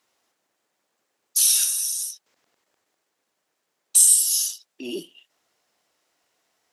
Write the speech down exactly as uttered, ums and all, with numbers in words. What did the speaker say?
Y